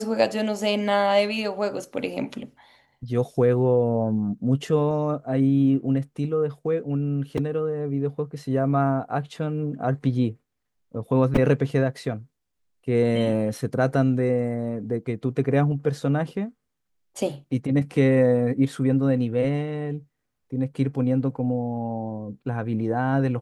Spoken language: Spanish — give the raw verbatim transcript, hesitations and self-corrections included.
juegas? Yo no sé nada de videojuegos, por ejemplo. Yo juego mucho, hay un estilo de juego, un género de videojuegos que se llama Action R P G, o juegos de R P G de acción, que se tratan de, de que tú te creas un personaje Sí. y tienes que ir subiendo de nivel, tienes que ir poniendo como las habilidades, los